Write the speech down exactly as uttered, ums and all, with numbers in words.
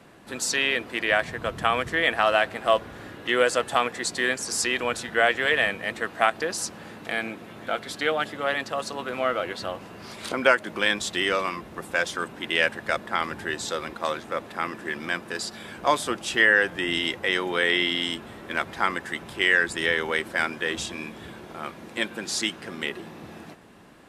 Infancy and pediatric optometry and how that can help you as optometry students succeed once you graduate and enter practice. And Doctor Steele, why don't you go ahead and tell us a little bit more about yourself? I'm Doctor Glenn Steele. I'm a professor of pediatric optometry at Southern College of Optometry in Memphis. I also chair the A O A in Optometry Cares, the A O A Foundation uh, Infancy Committee.